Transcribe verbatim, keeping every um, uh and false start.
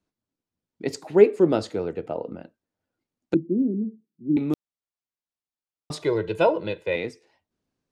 It's great for muscular development. But then we move muscular development phase